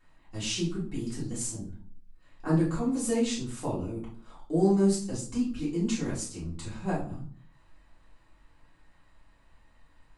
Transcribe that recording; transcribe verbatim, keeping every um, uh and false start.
as she could be to listen, and a conversation followed, almost as deeply interesting to her